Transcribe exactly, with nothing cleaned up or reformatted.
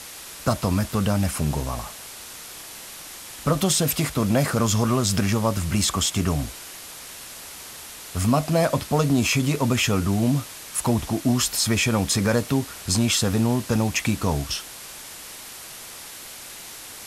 Tato metoda nefungovala. Proto se v těchto dnech rozhodl zdržovat v blízkosti domu. V matné odpolední šedi obešel dům, v koutku úst svěšenou cigaretu, z níž se vinul tenoučký kouř.